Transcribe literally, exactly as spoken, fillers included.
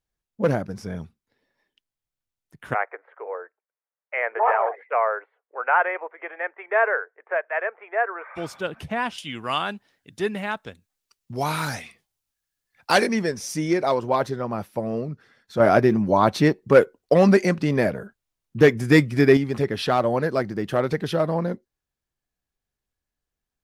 What happened, Sam? The Kraken scored, and the Why? Dallas Stars were not able to get an empty netter. It's that that empty netter is supposed to cash you, Ron. It didn't happen. Why? I didn't even see it. I was watching it on my phone, so I, I didn't watch it. But on the empty netter, they, did they did they even take a shot on it? Like, did they try to take a shot on it?